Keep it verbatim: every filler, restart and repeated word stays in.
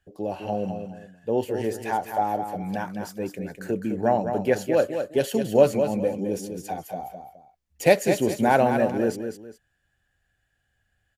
Oklahoma. Those were his top five, if I'm not mistaken. I could be wrong. But guess what? Guess who wasn't on that list of the top five? Texas was not on that list.